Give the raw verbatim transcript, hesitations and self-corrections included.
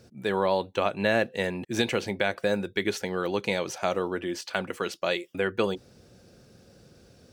They were all .NET. And it was interesting back then, the biggest thing we were looking at was how to reduce time to first byte. They were building